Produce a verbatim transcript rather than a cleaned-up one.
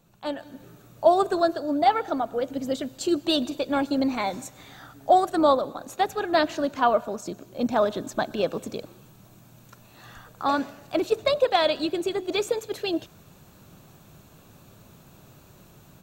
And all of the ones that we'll never come up with because they're sort of too big to fit in our human heads, all of them all at once. That's what an actually powerful super intelligence might be able to do. Um, and if you think about it, you can see that the distance between